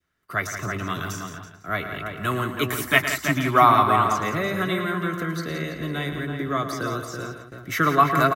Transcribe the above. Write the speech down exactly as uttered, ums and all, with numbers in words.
Christ coming among us. All right, like, no one expects to be robbed. They don't say, hey, honey, remember Thursday at midnight, we're going to be robbed, so let's uh, be sure to lock up